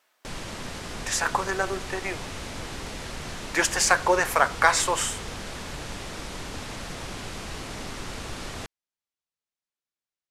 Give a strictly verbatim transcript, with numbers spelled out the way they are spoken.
Te sacó del adulterio. Dios te sacó de fracasos.